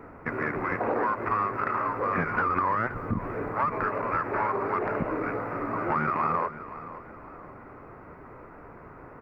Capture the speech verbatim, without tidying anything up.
Midway four positive. In Illinois. Wonderful. They're both with us. Well out.